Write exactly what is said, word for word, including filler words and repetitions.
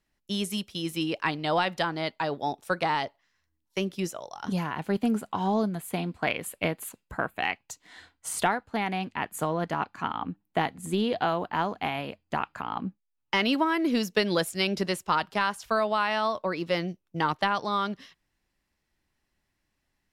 Easy peasy. I know I've done it. I won't forget. Thank you, Zola. Yeah, everything's all in the same place. It's perfect. Start planning at Zola dot com. That's Z O L A dot com. Anyone who's been listening to this podcast for a while, or even not that long,